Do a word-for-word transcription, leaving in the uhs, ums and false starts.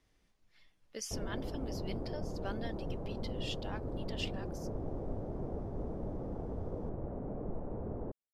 Bis zum Anfang des Winters wandern die Gebiete starken Niederschlags